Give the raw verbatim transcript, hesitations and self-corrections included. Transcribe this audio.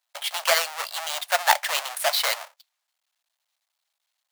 actually getting what you need from that training session.